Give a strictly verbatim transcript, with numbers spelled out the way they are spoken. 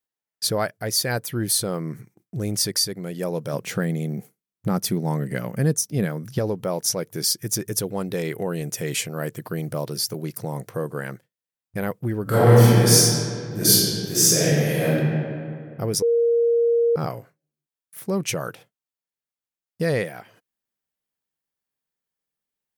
So I, I sat through some Lean Six Sigma yellow belt training not too long ago. And it's, you know, yellow belt's like this, it's a, it's a one day orientation, right? The green belt is the week long program. And I, we were going through this, this, this thing, and I was like, oh, flowchart. Yeah, yeah, yeah.